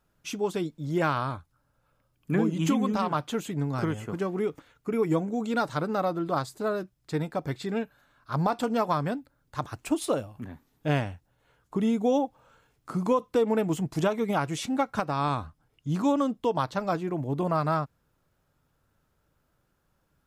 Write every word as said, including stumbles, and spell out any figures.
십오 세 이하 뭐 이쪽은 다 맞출 수 있는 거 아니에요. 그렇죠. 그죠? 그리고 그리고 영국이나 다른 나라들도 아스트라제네카 백신을 안 맞췄냐고 하면 다 맞췄어요. 네. 네. 그리고 그것 때문에 무슨 부작용이 아주 심각하다. 이거는 또 마찬가지로 모더나나